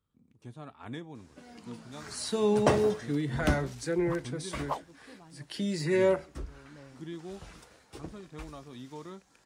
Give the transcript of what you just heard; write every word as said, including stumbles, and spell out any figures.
계산을 안 해보는 거예요. 그냥 So we have generators with the keys here. 그리고 당선이 되고 나서 이거를